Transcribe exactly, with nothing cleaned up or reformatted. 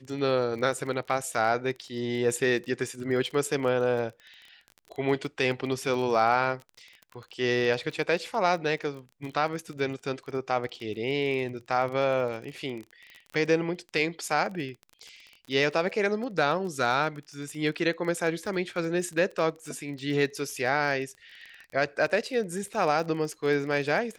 na, na semana passada que ia ser, ia ter sido minha última semana com muito tempo no celular, porque acho que eu tinha até te falado, né, que eu não tava estudando tanto quanto eu tava querendo, tava, enfim, perdendo muito tempo, sabe? E aí eu tava querendo mudar uns hábitos, assim, e eu queria começar justamente fazendo esse detox, assim, de redes sociais. Eu a- até tinha desinstalado umas coisas, mas já